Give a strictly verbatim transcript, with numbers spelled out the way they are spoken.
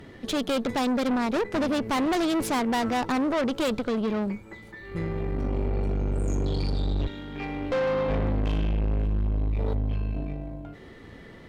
கேட்டு பயன்பெறுமாறு புதுகை பண்பலையின் சார்பாக அன்போடு கேட்டுக்கொள்கிறோம்.